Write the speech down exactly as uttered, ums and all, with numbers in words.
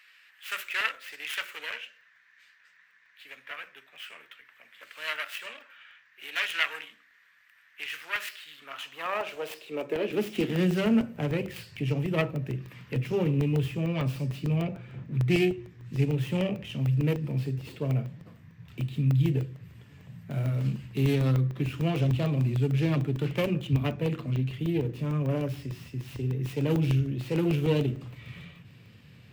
Sauf que c'est l'échafaudage qui va me permettre de construire le truc. Donc la première version, et là je la relis. Et je vois ce qui marche bien, je vois ce qui m'intéresse, je vois ce qui résonne avec ce que j'ai envie de raconter. Il y a toujours une émotion, un sentiment, ou des émotions que j'ai envie de mettre dans cette histoire-là, et qui me guident. Euh, et euh, que souvent j'incarne dans des objets un peu totems qui me rappellent quand j'écris, euh, tiens, voilà, c'est, c'est, c'est, c'est, là où je, c'est là où je veux aller.